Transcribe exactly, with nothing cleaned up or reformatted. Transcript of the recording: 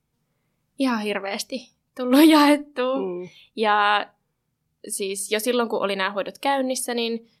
ihan hirveästi tullut jaettua. Mm. Ja siis jo silloin, kun oli nämä hoidot käynnissä, niin